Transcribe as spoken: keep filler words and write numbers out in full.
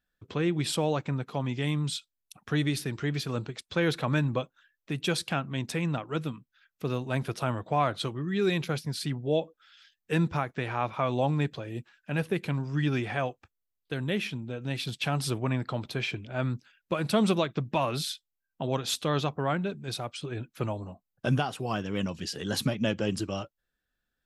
play. We saw, like in the Commie Games previously, in previous Olympics, players come in, but they just can't maintain that rhythm for the length of time required. So it'll be really interesting to see what impact they have, how long they play, and if they can really help their nation, their nation's chances of winning the competition. Um, but in terms of like the buzz and what it stirs up around it, it's absolutely phenomenal. And that's why they're in, obviously. Let's make no bones about